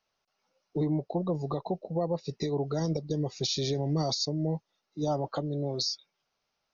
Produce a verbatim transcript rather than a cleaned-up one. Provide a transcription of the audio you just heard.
Uyu mukobwa avuga ko kuba bafite uruganda byamufashije mu masomo yabo ya kaminuza.